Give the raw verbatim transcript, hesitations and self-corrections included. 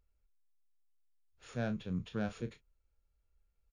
Phantom traffic.